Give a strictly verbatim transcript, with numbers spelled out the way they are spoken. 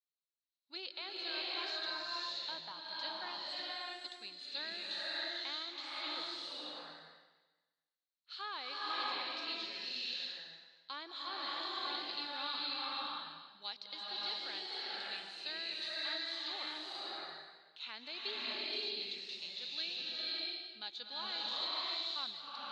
We answer a question about the difference between surge and sealing. Hi, my dear teacher. I'm Hamid from Iran. What is the difference between surge and soar? Can they be used interchangeably? Much obliged, Hamid.